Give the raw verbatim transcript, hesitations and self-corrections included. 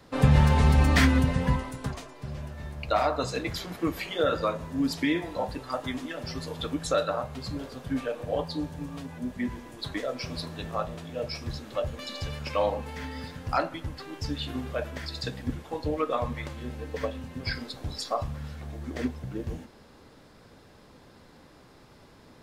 Da das N X fünf null vier seinen U S B und auch den H D M I-Anschluss auf der Rückseite hat, müssen wir jetzt natürlich einen Ort suchen, wo wir den U S B-Anschluss und den H D M I-Anschluss im dreihundertfünfzig Zentimeter verstauen. Anbieten tut sich im dreihundertfünfzig Zentimeter Konsole, da haben wir hier in dem Bereich ein schönes großes Fach, wo wir ohne Probleme